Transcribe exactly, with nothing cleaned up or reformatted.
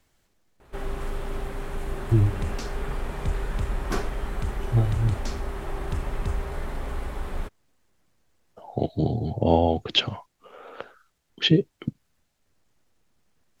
음. 어, 어, 그쵸. 혹시